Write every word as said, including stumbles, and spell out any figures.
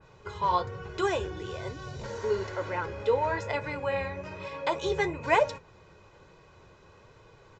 called 对联 glued around doors everywhere, and even red